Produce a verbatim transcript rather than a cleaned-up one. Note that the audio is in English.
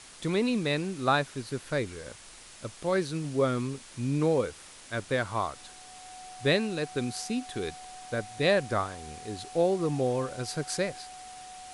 To many men, life is a failure. A poison worm gnaweth at their heart. Then let them see to it that their dying is all the more a success.